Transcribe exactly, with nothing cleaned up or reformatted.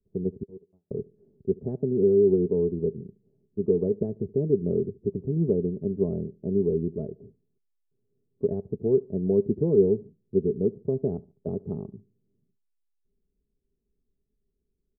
from this mode mode. Just tap in the area where you've already written. You'll go right back to standard mode to continue writing and drawing anywhere you'd like. For app support and more tutorials, visit notes plus apps dot com.